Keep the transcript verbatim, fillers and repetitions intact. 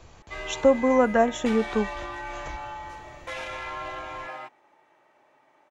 Что было дальше YouTube?